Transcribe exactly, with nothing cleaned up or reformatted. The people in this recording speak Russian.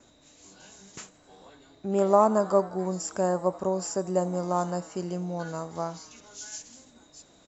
милана гогунская вопросы для милана филимонова